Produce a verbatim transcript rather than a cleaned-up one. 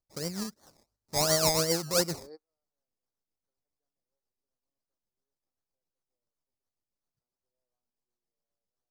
فاهمني؟